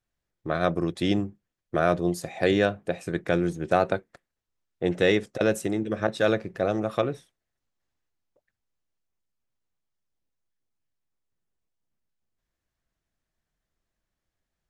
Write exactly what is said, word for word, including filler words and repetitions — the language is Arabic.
معاها بروتين، معاها دهون صحية، تحسب الكالوريز بتاعتك. انت ايه في الثلاث سنين دي ما حدش قالك الكلام ده خالص؟